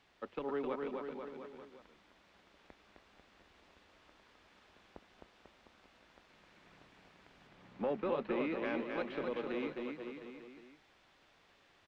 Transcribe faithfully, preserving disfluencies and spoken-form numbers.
Artillery weapon. weapon, weapon, weapon. Mobility and flexibility